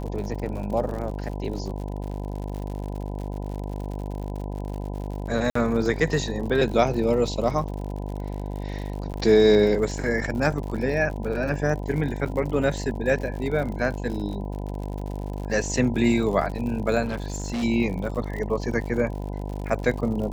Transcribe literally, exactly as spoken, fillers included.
كنت بتذاكر من بره، خدت ايه بالظبط؟ انا ما ذاكرتش الامبيدد لوحدي بره الصراحه. كنت بس خدناها في الكليه، بدأنا فيها الترم اللي فات برضو نفس البدايه تقريبا بتاعت ال- الاسمبلي، وبعدين بدأنا في السي ناخد حاجات بسيطه كده. حتى كنا